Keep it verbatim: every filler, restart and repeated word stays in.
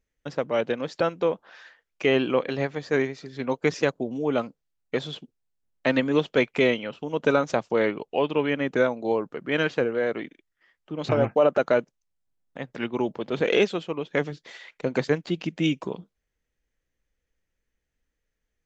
esa parte. No es tanto que el, el jefe sea difícil, sino que se acumulan esos enemigos pequeños. Uno te lanza fuego, otro viene y te da un golpe, viene el cerbero y tú no sabes Ajá. cuál atacar entre el grupo. Entonces, esos son los jefes que aunque sean chiquiticos,